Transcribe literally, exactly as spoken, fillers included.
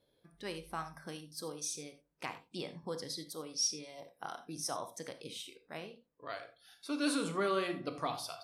对方可以做一些改变，或者是做一些uh, resolve 这个 issue, right? Right. So this is really the process.